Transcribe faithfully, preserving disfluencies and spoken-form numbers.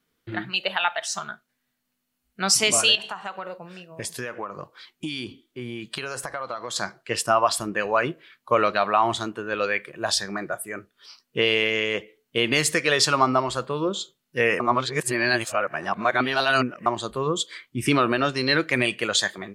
mm. transmites a la persona. No sé vale. si estás de acuerdo conmigo. Estoy de acuerdo. Y, y quiero destacar otra cosa que está bastante guay con lo que hablábamos antes de lo de la segmentación. Eh, en este que se lo mandamos a todos, eh, mandamos a todos, hicimos menos dinero que en el que lo segmentamos.